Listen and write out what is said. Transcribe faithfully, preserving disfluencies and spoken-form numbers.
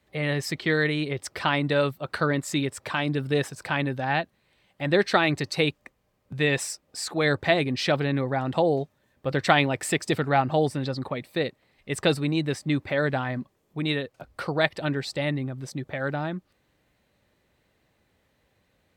a security. It's kind of a currency. It's kind of this. It's kind of that. And they're trying to take this square peg and shove it into a round hole, but they're trying like six different round holes and it doesn't quite fit. It's because we need this new paradigm. We need a, a correct understanding of this new paradigm.